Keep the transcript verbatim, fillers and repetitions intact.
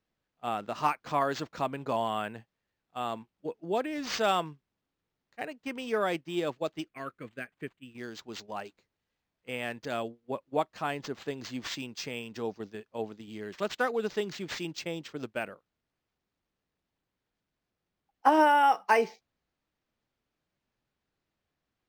Uh, the hot cars have come and gone. Um, what, what is, um, kind of give me your idea of what the arc of that fifty years was like, and uh, what what kinds of things you've seen change over the over the years. Let's start with the things you've seen change for the better. Uh, I